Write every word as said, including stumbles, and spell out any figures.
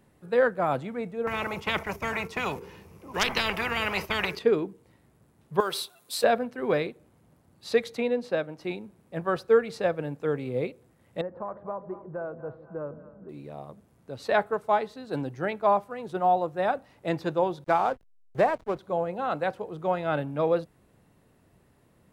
their gods. You read Deuteronomy chapter thirty-two. Write down Deuteronomy thirty-two, verse seven through eight, sixteen and seventeen, and verse thirty-seven and thirty-eight. And it talks about the, the, the, the, the, uh, the sacrifices and the drink offerings and all of that, and to those gods. That's what's going on. That's what was going on in Noah's